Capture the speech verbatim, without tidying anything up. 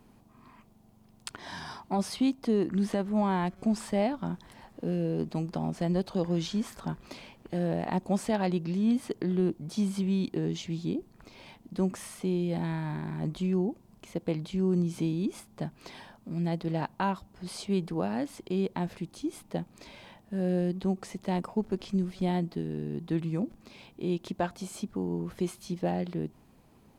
Ensuite, nous avons un concert, euh, donc dans un autre registre, euh, un concert à l'église le dix-huit juillet. Donc c'est un duo qui s'appelle Duo Niséiste. On a de la harpe suédoise et un flûtiste. Euh, donc c'est un groupe qui nous vient de, de Lyon et qui participe au festival